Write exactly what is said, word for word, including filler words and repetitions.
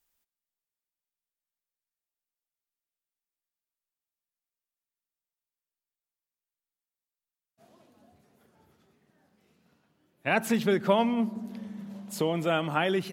Herzlich willkommen zu unserem Heilig